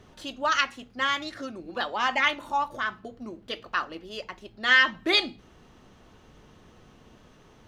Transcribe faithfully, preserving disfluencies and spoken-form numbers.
คิดว่าอาทิตย์หน้านี่คือหนูแบบว่าได้ข้อความปุ๊บหนูเก็บกระเป๋าเลยพี่อาทิตย์หน้าบิน